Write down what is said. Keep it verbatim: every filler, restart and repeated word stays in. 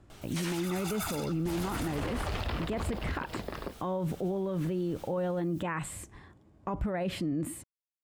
You may know this or you may not know this, gets a cut of all of the oil and gas operations